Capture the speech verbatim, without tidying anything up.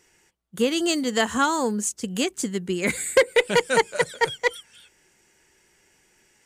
getting into the homes to get to the beer.